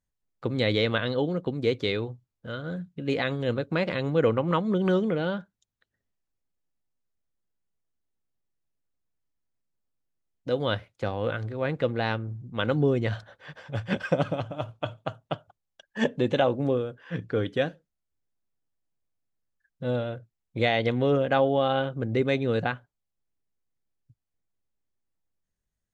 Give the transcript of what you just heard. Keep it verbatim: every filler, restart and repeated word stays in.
Cũng nhờ vậy mà ăn uống nó cũng dễ chịu đó. Đi ăn rồi mát mát, ăn mấy đồ nóng nóng nướng nướng rồi đó. Đúng rồi, trời ơi, ăn cái quán cơm lam mà nó mưa nha. Đi tới đâu cũng mưa, cười chết. Ờ, gà nhà mưa đâu, ờ, mình đi mấy người ta?